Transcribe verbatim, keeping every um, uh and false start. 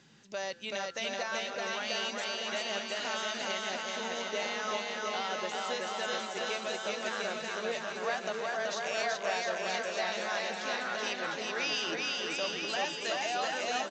But, you know, thank God for the rains that have come and have cooled down uh, the system to give us some kind of breath of fresh air, rather, when it's that hot, you can't even breathe. So bless the L L